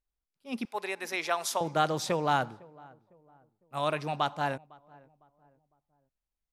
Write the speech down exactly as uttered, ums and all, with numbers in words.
Quem é que poderia desejar um soldado ao seu lado na hora de uma batalha?